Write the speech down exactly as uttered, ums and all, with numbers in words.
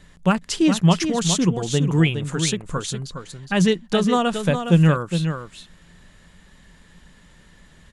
Black tea is much more suitable than green for sick persons, as it does not affect the nerves.